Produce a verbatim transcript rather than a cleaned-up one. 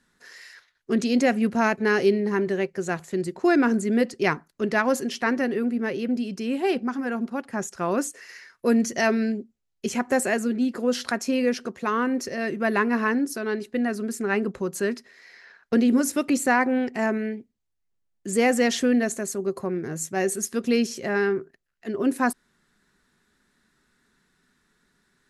Und die InterviewpartnerInnen haben direkt gesagt, finden Sie cool, machen Sie mit. Ja, und daraus entstand dann irgendwie mal eben die Idee, hey, machen wir doch einen Podcast draus. Und ähm, ich habe das also nie groß strategisch geplant äh, über lange Hand, sondern ich bin da so ein bisschen reingepurzelt. Und ich muss wirklich sagen, ähm, sehr, sehr schön, dass das so gekommen ist, weil es ist wirklich äh, ein unfassbar